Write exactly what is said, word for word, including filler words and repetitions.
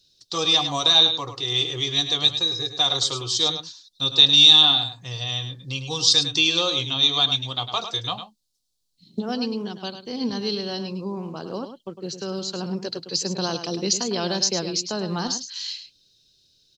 historia moral, porque evidentemente esta resolución no tenía eh, ningún sentido y no iba a ninguna parte, ¿no? No va a ninguna parte, nadie le da ningún valor, porque esto solamente representa a la alcaldesa y ahora se ha visto además